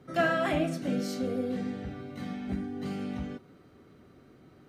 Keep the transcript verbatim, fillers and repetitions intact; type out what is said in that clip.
ก็ให้ไปชิน